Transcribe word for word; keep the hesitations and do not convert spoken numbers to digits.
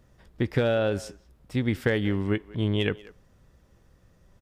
because to be fair, you re you need a